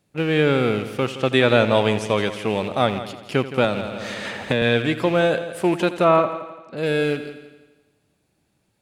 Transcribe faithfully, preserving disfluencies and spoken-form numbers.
Det är ju första delen av inslaget från Ankkuppen. Eh, vi kommer fortsätta eh,